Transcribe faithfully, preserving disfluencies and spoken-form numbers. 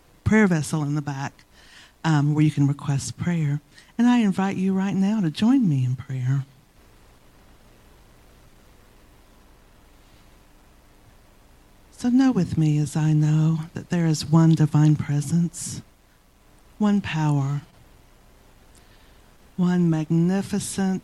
prayer vessel in the back um, where you can request prayer. And I invite you right now to join me in prayer. So know with me as I know that there is one divine presence, one power, one magnificent